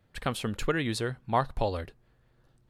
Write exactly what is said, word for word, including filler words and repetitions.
which comes from Twitter user Mark Pollard.